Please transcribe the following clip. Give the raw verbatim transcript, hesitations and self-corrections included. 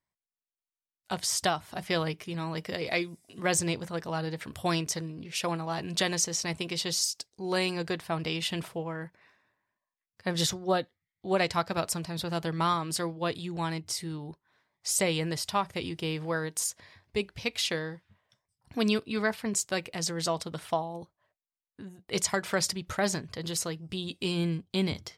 of stuff. I feel like, you know, like I, I resonate with like a lot of different points, and you're showing a lot in Genesis. And I think it's just laying a good foundation for kind of just what, what I talk about sometimes with other moms, or what you wanted to say in this talk that you gave, where it's big picture. When you, you referenced like as a result of the fall, it's hard for us to be present and just like be in, in it,